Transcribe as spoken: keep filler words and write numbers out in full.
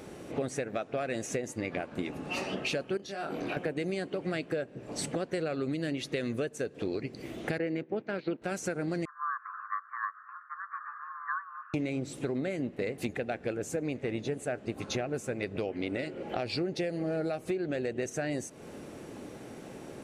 conservatoare în sens negativ. Și atunci Academia tocmai că scoate la lumină niște învățături care ne pot ajuta să rămânem instrumente, fiindcă dacă lăsăm inteligența artificială să ne domine, ajungem la filmele de science